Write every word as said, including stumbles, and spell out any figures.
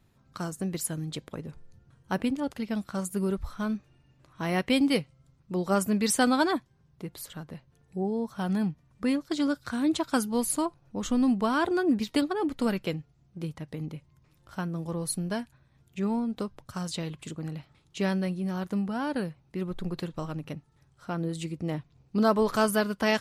каздын бир санын жеп койду. Апенди алып келген казды көрүп хан: «Ай апенди, бул каздын бир саны гана?» деп сурады. «О ханым, быйылкы жылы канча каз болсо, ошонун баарынын бирден гана буту бар экен», дейт апенди. Хандын короосунда жоон топ каз жайылып жүргөн эле. Жаандан кийин алардын баары бир бутун көтөрүп алган экен. Хан өз жигитине: «Мына бул каздарды таяк